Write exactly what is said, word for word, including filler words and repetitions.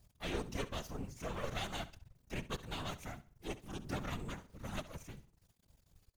अयोध्येपासून जवळ रानात त्रिपक नावाचा एक वृद्ध ब्राह्मण राहत असे.